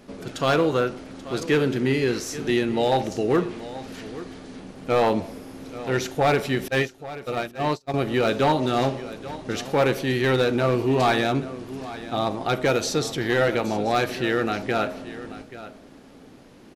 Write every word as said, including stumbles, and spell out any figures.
The title that was given to me is the Involved Board. Um, there's quite a few faces that I know, some of you I don't know. There's quite a few here that know who I am. Um, I've got a sister here, I got my wife here, and I've got